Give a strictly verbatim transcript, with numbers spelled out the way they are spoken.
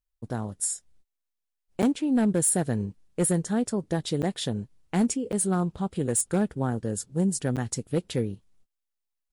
doubts. Entry number seven is entitled Dutch Election, Anti-Islam Populist Geert Wilders Wins Dramatic Victory.